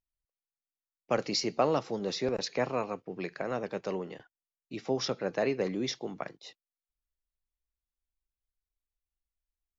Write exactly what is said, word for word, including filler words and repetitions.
Participà en la fundació d'Esquerra Republicana de Catalunya i fou secretari de Lluís Companys.